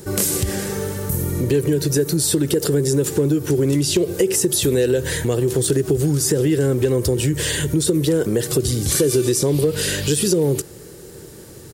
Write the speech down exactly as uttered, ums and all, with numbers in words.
Bienvenue à toutes et à tous sur le quatre-vingt-dix-neuf point deux pour une émission exceptionnelle. Mario Poncelet pour vous servir, hein, bien entendu. Nous sommes bien mercredi treize décembre. Je suis en